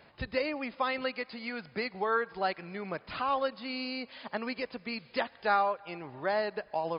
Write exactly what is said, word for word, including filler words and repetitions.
Today we finally get to use big words like pneumatology, and we get to be decked out in red all over